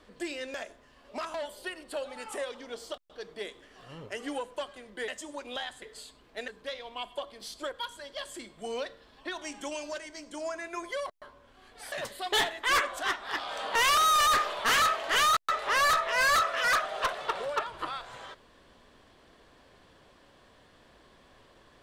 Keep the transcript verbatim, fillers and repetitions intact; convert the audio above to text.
D N A. My whole city told me to tell you to suck a dick. Oh. And you a fucking bitch. That you wouldn't laugh it. And the day on my fucking strip, I said, yes, he would. He'll be doing what he be doing in New York. Send somebody to the top. Boy, I'm hot.